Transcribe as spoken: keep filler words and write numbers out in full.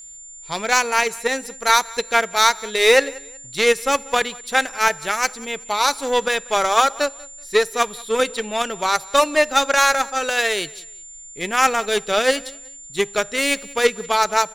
हमरा लाइसेंस प्राप्त करबाक लेल जे सब परीक्षण आ जांच में पास होबे पड़त से सब सोचि मन वास्तव में घबरा रहल अछि। एना लगैत अछि जे कतेक पैघ बाधा